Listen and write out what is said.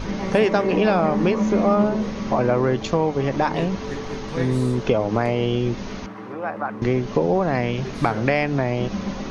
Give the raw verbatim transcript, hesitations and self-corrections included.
Thế thì tao nghĩ là mix giữa gọi là retro và hiện đại ấy. Uhm, kiểu mày với lại bản ghế gỗ này, bảng đen này,